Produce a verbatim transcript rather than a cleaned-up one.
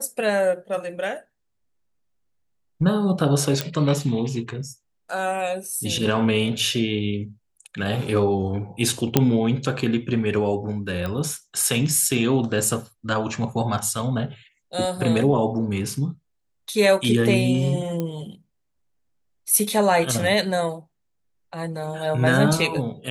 pra, pra lembrar? Não, eu tava só escutando as músicas. Ah, E sim. geralmente, né, eu escuto muito aquele primeiro álbum delas, sem ser o dessa da última formação, né? O Aham. primeiro álbum mesmo. Que é o que E aí, tem Seek a Light, ah, né? Não. Ah, não, é o mais não, antigo.